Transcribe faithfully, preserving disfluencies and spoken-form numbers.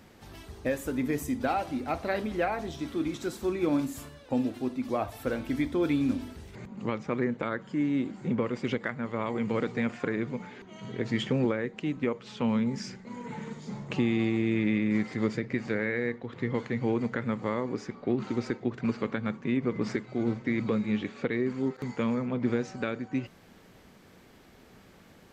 Essa diversidade atrai milhares de turistas foliões, como o Potiguar Frank Vitorino. Vale salientar que, embora seja carnaval, embora tenha frevo, existe um leque de opções que, se você quiser curtir rock and roll no carnaval, você curte, você curte música alternativa, você curte bandinhas de frevo, então é uma diversidade de